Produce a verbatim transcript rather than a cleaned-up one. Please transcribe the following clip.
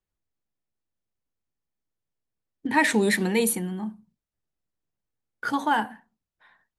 那它属于什么类型的呢？科幻。